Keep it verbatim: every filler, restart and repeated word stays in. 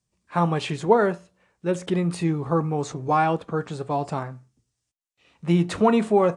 how much she's worth, let's get into her most wild purchase of all time. The twenty-four